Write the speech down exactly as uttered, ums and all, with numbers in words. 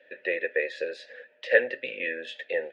databases tend to be used in